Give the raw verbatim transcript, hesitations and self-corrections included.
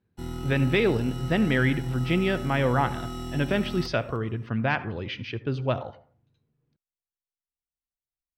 Van Valen then married Virginia Majorana and eventually separated from that relationship as well.